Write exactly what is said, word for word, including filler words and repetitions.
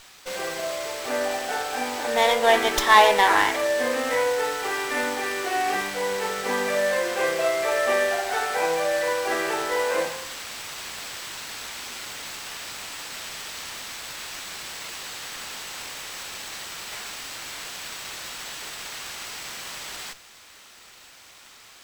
And then I'm going to tie a knot.